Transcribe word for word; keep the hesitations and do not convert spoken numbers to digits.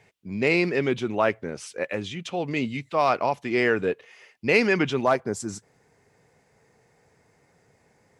name, image, and likeness. As you told me, you thought off the air that name, image, and likeness is